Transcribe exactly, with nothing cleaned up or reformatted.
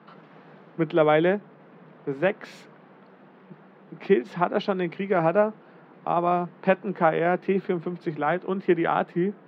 Mittlerweile sechs Kills hat er schon, den Krieger hat er, aber Patton K R, T vierundfünfzig Lite und hier die Arti